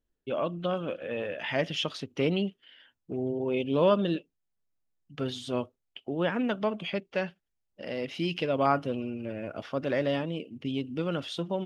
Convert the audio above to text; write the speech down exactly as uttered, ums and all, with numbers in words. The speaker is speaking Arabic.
يقدر آه، حياة الشخص التاني، واللي هو من بالظبط. وعندك برضو حتة، آه، في كده بعض ال- أفراد العيلة يعني بيجبروا نفسهم